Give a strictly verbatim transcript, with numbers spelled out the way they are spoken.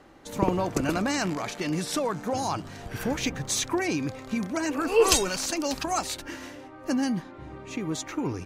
thrown open and a man rushed in, his sword drawn. Before she could scream, he ran her through in a single thrust. And then she was truly